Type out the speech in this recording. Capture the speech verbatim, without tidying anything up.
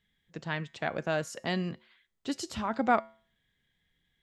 the time to chat with us and just to talk about